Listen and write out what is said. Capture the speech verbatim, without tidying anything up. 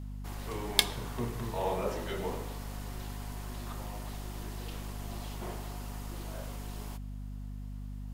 So, oh, that's a good one.